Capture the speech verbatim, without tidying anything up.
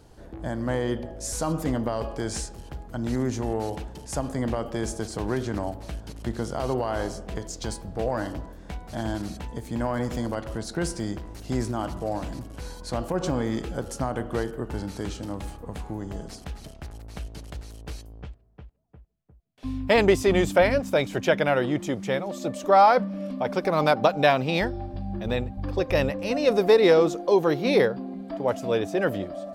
and made something about this unusual, something about this that's original, because otherwise it's just boring. And if you know anything about Chris Christie, he's not boring. So unfortunately, it's not a great representation of, of who he is. Hey N B C News fans, thanks for checking out our YouTube channel. Subscribe by clicking on that button down here, and then click on any of the videos over here to watch the latest interviews.